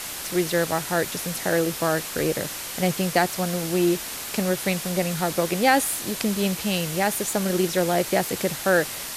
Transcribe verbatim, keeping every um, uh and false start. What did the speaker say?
to reserve our heart just entirely for our Creator. And I think that's when we can refrain from getting heartbroken. Yes, you can be in pain. Yes, if somebody leaves your life, yes, it could hurt.